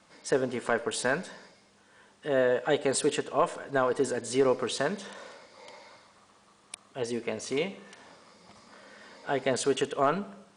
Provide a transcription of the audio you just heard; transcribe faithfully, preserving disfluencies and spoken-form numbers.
seventy-five percent. Uh, I can switch it off. Now it is at zero percent, as you can see. I can switch it on.